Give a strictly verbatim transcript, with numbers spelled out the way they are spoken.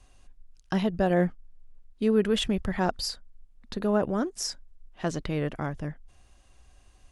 I had better. You would wish me, perhaps, to go at once? Hesitated Arthur.